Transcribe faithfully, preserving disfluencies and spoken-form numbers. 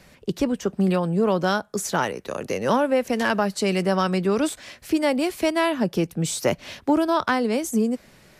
iki buçuk milyon euroda ısrar ediyor deniyor ve Fenerbahçe ile devam ediyoruz. Finali Fener hak etmişti. Bruno Alves yeni